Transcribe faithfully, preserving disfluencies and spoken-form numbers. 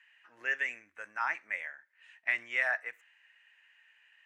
living the nightmare. And yet, if